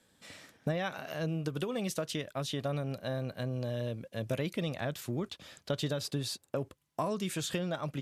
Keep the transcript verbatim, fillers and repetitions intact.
Nou ja, en de bedoeling is dat je, als je dan een, een, een, een berekening uitvoert, dat je dat dus op al die verschillende